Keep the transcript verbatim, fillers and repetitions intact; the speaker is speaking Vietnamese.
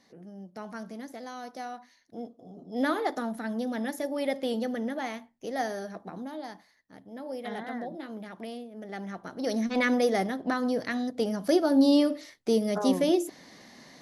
Toàn phần thì nó sẽ lo cho, nói là toàn phần nhưng mà nó sẽ quy ra tiền cho mình đó bà, kiểu là học bổng đó là à, nó quy ra là trong À, bốn năm mình học đi, mình làm mình học ví dụ như hai năm đi là nó bao nhiêu, ăn tiền học phí bao nhiêu, tiền à, chi ừ. phí